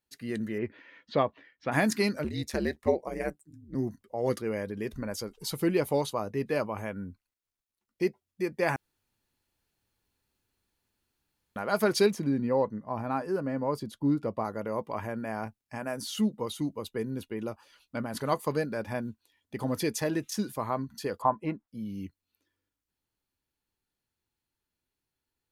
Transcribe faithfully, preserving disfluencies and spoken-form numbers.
i N B A. Så, så han skal ind og lige tage lidt på, og jeg, nu overdriver jeg det lidt, men altså, selvfølgelig er forsvaret, det er der, hvor han, det, det er der, han har i hvert fald selvtilliden i orden, og han har eddermame også et skud, der bakker det op, og han er, han er en super, super spændende spiller, men man skal nok forvente, at han, det kommer til at tage lidt tid for ham til at komme ind i